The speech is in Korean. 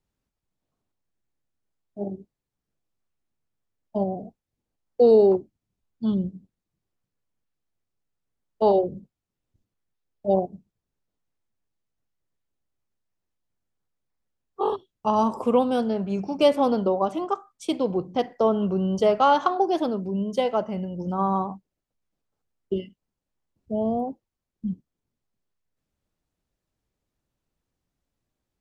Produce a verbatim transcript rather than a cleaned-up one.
어, 어, 오, 음, 어, 어. 아, 그러면은 미국에서는 너가 생각지도 못했던 문제가 한국에서는 문제가 되는구나. 네. 어, 음,